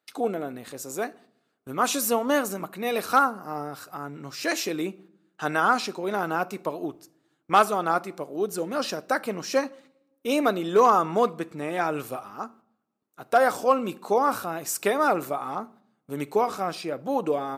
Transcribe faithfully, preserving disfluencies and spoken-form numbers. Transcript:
תיקון על הנכס הזה, ומה שזה אומר, זה מקנה לך, הנושה שלי, הנאה שקוראים לה הנאת היפרעות. מה זו הנאת היפרעות? זה אומר שאתה כנושה, אם אני לא אעמוד בתנאי ההלוואה, אתה יכול מכוח ההסכם ההלוואה, ומכוח השיעבוד או